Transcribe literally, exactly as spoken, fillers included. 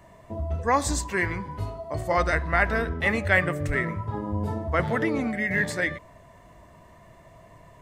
Process training, or for that matter, any kind of training, by putting ingredients like